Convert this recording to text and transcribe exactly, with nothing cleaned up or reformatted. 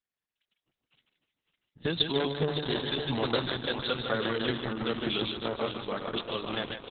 His work has focused modern Spencer primarily from the philosophical battle of man.